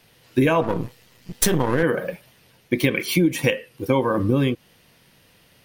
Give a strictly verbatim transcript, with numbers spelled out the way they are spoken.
The album, Temporary, became a huge hit with over a million